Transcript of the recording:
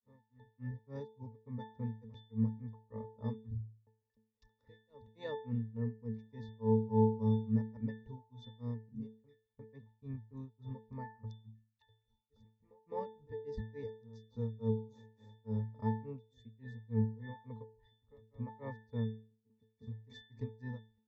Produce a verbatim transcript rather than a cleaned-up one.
So, um, guys, welcome back to another episode of Minecraft. Um, today I'm in another case of uh, map make tools. Um, making tools mod for Minecraft. This mod basically adds the uh, items, features, and where you want to go to Minecraft. Um, you can do like